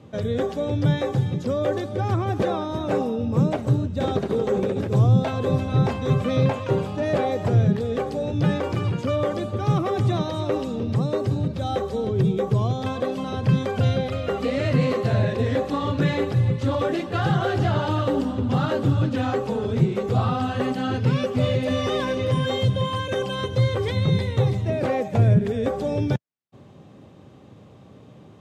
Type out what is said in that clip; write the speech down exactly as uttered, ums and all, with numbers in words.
घर को मैं छोड़ कहाँ जाऊँ माँ, दूजा कोई द्वार ना दिखे। तेरे घर को मैं छोड़ कहाँ जाऊँ माँ, दूजा कोई द्वार ना दिखे। तेरे घर को मैं छोड़ कहाँ जाऊँ माँ, दूजा कोई द्वार ना दिखे। तेरे घर को मैं